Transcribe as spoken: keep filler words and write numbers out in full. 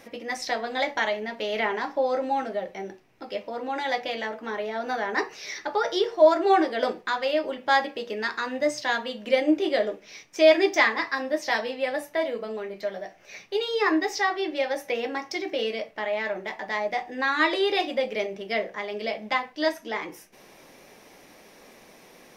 പ്പിക്കുന്ന സ്രവങ്ങളെ പറയുന്ന പേരാണ് ഹോർമോണുകൾ എന്ന്. ഓക്കെ, ഹോർമോണുകളൊക്കെ എല്ലാവർക്കും അറിയാവുന്നതാണ്. അപ്പോൾ ഈ ഹോർമോണുകളും അവയെ ഉൽപ്പാദിപ്പിക്കുന്ന അന്തസ്രാവി ഗ്രന്ഥികളും ചേർന്നിട്ടാണ് അന്തസ്രാവി വ്യവസ്ഥ രൂപം കൊണ്ടിട്ടുള്ളത്. ഇനി ഈ അന്തസ്രാവി വ്യവസ്ഥയെ മറ്റൊരു പേര് പറയാറുണ്ട്, അതായത് നാളീരഹിത ഗ്രന്ഥികൾ അല്ലെങ്കിൽ ഡക്ട്ലെസ് ഗ്ലാൻഡ്സ്.